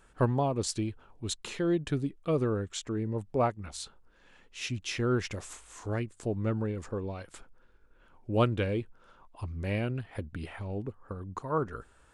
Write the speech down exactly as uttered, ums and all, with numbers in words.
Her modesty was carried to the other extreme of blackness. She cherished a frightful memory of her life. One day, a man had beheld her garter.